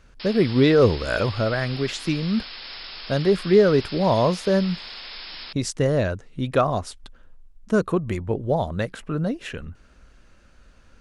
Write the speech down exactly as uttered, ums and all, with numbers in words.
Very real, though, her anguish seemed, and if real it was, then... He stared, he gasped. There could be but one explanation.